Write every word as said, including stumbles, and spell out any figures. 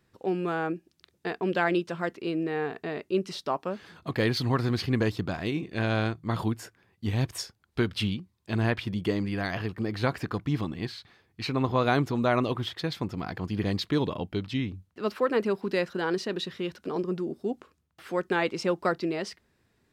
om, uh, uh, om daar niet te hard in, uh, uh, in te stappen. Oké, okay, dus dan hoort het er misschien een beetje bij. Uh, maar goed, je hebt P U B G en dan heb je die game die daar eigenlijk een exacte kopie van is. Is er dan nog wel ruimte om daar dan ook een succes van te maken? Want iedereen speelde al P U B G. Wat Fortnite heel goed heeft gedaan is, ze hebben zich gericht op een andere doelgroep. Fortnite is heel cartoonesk.